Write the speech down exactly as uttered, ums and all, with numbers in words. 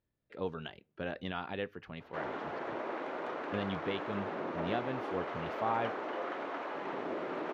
overnight, but uh, you know, I did it for twenty-four hours. And then you bake them in the oven, four twenty-five.